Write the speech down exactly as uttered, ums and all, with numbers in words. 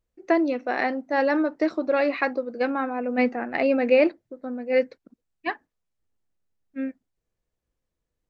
تانية. فأنت لما بتاخد رأي حد وبتجمع معلومات عن أي مجال، خصوصا مجال التكنولوجيا. مم.